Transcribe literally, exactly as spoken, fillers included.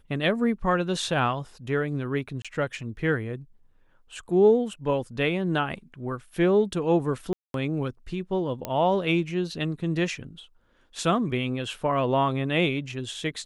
In every part of the South during the Reconstruction period, schools both day and night were filled to overflowing with people of all ages and conditions, some being as far along in age as sixty